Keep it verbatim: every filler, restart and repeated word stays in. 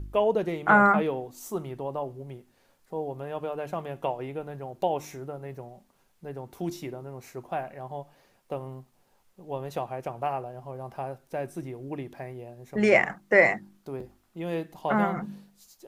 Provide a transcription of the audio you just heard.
高的这一面它有四米多到五米，说我们要不要在上面搞一个那种抱石的那种那种凸起的那种石块，然后等我们小孩长大了，然后让他在自己屋里攀岩什么的。练，对对，因为好像、